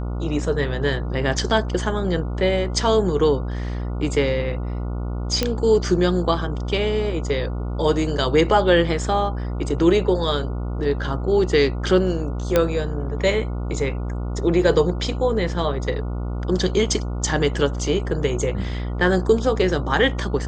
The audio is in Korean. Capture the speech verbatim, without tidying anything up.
일이 있었냐면은 내가 초등학교 삼 학년 때 처음으로 이제 친구 두 명과 함께 이제 어딘가 외박을 해서 이제 놀이공원을 가고 이제 그런 기억이었는데 이제 우리가 너무 피곤해서 이제 엄청 일찍 잠에 들었지. 근데 이제 나는 꿈속에서 말을 타고 있었어.